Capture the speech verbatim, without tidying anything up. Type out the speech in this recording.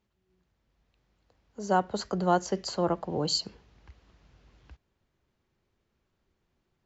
запуск двадцать сорок восемь